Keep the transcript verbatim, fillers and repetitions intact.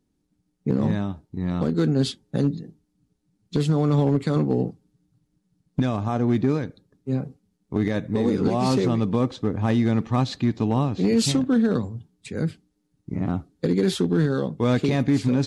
You know? Yeah, yeah. My goodness. And there's no one to hold them accountable. No, how do we do it? Yeah. We got maybe well, like laws say, on the books, but how are you going to prosecute the laws? You need you a superhero, Jeff. Yeah. Got to get a superhero. Well, it can't be from this